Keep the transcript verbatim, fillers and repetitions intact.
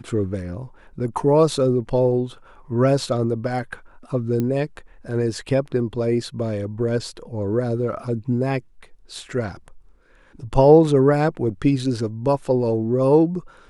travail. The cross of the poles rests on the back of the neck and is kept in place by a breast, or rather a neck strap. The poles are wrapped with pieces of buffalo robe